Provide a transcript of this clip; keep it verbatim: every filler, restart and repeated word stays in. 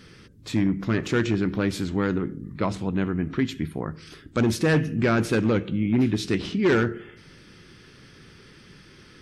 to plant churches in places where the gospel had never been preached before. But instead, God said, look, you, you need to stay here